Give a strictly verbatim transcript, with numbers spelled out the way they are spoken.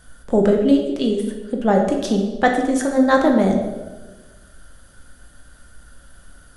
"Probably it is," replied the king, "but it is on another man."